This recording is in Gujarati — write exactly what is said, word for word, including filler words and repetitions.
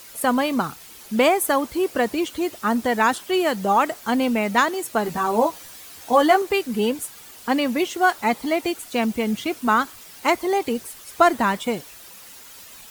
સમયમાં બે સૌથી પ્રતિષ્ઠિત આંતરરાષ્ટ્રીય દોડ અને મેદાની સ્પર્ધાઓ, ઓલિમ્પિક ગેમ્સ અને વિશ્વ એથ્લેટિક્સ ચેમ્પિયનશિપમાં એથ્લેટિક્સ સ્પર્ધા છે.